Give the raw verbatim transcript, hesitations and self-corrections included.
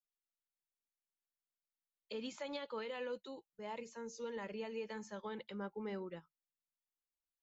Erizainak ohera lotu behar izan zuen larrialdietan zegoen emakume hura.